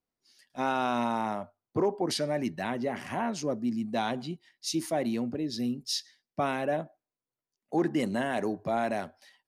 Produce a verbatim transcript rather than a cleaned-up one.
a proporcionalidade, a razoabilidade se fariam presentes para ordenar ou para